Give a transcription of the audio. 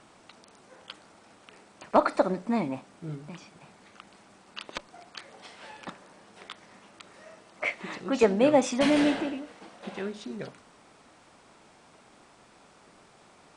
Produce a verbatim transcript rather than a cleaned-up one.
ワックスとか塗ってないよね。うん。くーちゃん目が白目向いてるよ。めっちゃ美味しいんだ。